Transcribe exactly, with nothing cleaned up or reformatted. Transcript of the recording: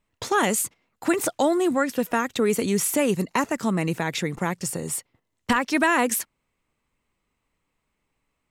Plus, Quince only works with factories that use safe and ethical manufacturing practices. Pack your bags